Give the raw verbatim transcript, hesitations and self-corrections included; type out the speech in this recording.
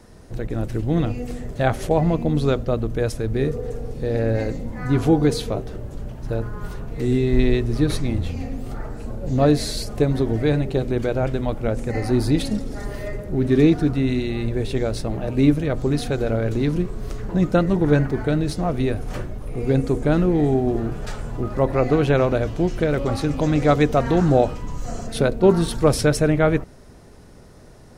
Aqui na tribuna é a forma como os deputados do P S D B é, divulgam esse fato, certo? E dizia o seguinte: nós temos o governo em que a liberdade democrática elas existem, o direito de investigação é livre, a Polícia Federal é livre. No entanto, no governo tucano isso não havia. No governo tucano, o, o Procurador-Geral da República era conhecido como engavetador-mor. Isso é, todos os processos eram engavetados.